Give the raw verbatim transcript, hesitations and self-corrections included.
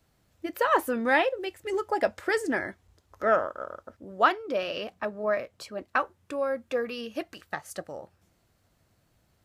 It's awesome, right? It makes me look like a prisoner. Grr. One day, I wore it to an outdoor dirty hippie festival.